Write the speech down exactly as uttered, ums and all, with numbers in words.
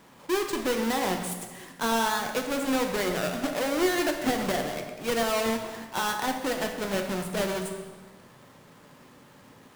Who to bring next? Uh, it was a no-brainer. We're in a pandemic, you know, uh, African American studies